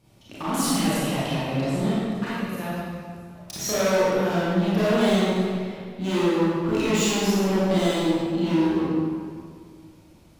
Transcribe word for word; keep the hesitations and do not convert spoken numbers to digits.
Austin has a cat cafe, doesn't it? I think so. So um, you go in, you put your shoes in the bin, you